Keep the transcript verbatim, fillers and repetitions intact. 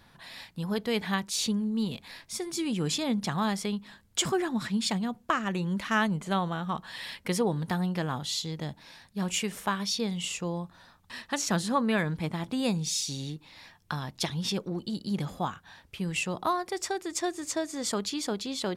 你会对他轻蔑，甚至于有些人讲话的声音就会让我很想要霸凌他，你知道吗？可是我们当一个老师的要去发现说，他小时候没有人陪他练习啊、呃，讲一些无意义的话，譬如说哦，这车子车子车子，手机手机手